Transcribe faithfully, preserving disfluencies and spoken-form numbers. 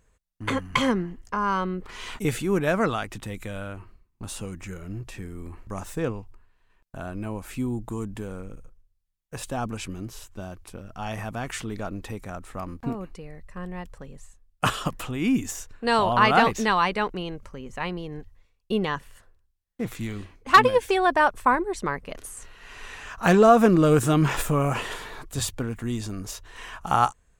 Mm. um, if you would ever like to take a, a sojourn to Brazil, uh, know a few good uh, establishments that uh, I have actually gotten takeout from. Oh dear, Conrad, please. Please. No, All I right. don't. No, I don't mean please. I mean enough. If you. How do you feel about farmers markets? I love and loathe them for disparate reasons. Uh,